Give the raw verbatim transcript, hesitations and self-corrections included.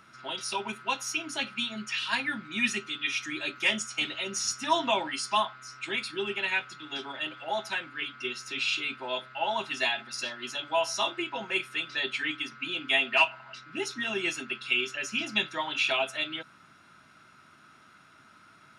point, so with what seems like the entire music industry against him and still no response, Drake's really gonna have to deliver an all-time great diss to shake off all of his adversaries, and while some people may think that Drake is being ganged up on, this really isn't the case, as he has been throwing shots at near